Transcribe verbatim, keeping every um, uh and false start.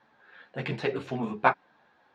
They can take the form of a back